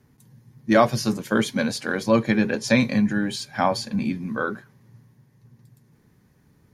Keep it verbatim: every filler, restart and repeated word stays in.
The office of the First Minister is located at Saint Andrew's House in Edinburgh.